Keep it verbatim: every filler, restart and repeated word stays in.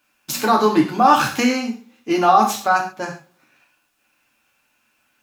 es gerade um mich gemacht haben, ihn anzubeten.